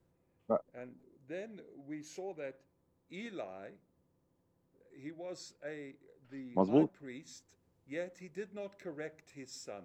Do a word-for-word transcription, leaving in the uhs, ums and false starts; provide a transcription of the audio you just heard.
Right. And then we saw that Eli, he was a the high priest, yet he did not correct his son.